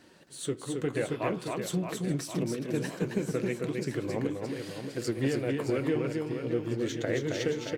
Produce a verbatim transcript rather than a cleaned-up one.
zur Gruppe der Handzugsinstrumente, das ist ein recht lustiger Name, also wie ein Akkordeon oder wie eine steirische